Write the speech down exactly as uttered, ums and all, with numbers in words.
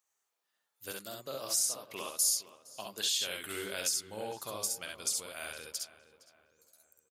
The number of subplots on the show grew as more cast members were added.